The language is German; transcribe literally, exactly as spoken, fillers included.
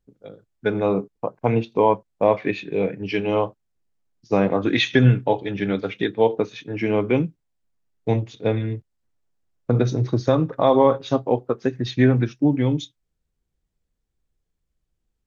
Äh, wenn da, kann ich dort, darf ich äh, Ingenieur sein. Also ich bin auch Ingenieur, da steht drauf, dass ich Ingenieur bin. Und ähm, fand das interessant, aber ich habe auch tatsächlich während des Studiums